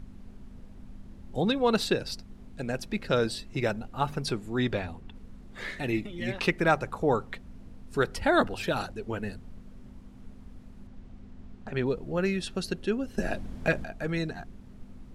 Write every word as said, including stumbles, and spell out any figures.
Only one assist, and that's because he got an offensive rebound. And he, yeah. he kicked it out the cork for a terrible shot that went in. I mean, what, what are you supposed to do with that? I, I mean,